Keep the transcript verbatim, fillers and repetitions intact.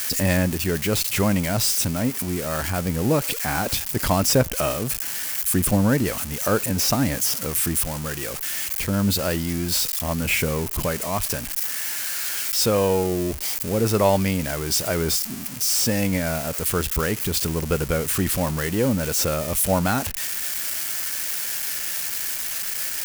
And if you're just joining us tonight, we are having a look at the concept of freeform radio and the art and science of freeform radio, terms I use on the show quite often. So what does it all mean? I was I was saying uh, at the first break just a little bit about freeform radio and that it's a, a format